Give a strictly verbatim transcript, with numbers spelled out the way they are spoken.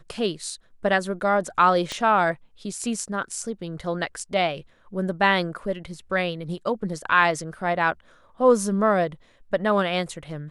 case, but as regards Ali Shar, he ceased not sleeping till next day, when the bang quitted his brain, and he opened his eyes and cried out, "O Zumurrud!" but no one answered him.